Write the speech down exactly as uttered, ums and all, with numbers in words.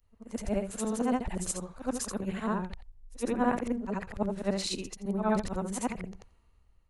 Pencil and pencil goes going hard. We mark it in black upon the first sheet and we marked upon the second.